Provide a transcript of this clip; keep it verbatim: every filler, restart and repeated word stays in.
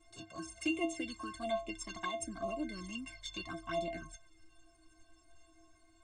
Gib uns Tickets für die Kulturnacht gibt's für dreizehn Euro. Der Link steht auf Radio Elf.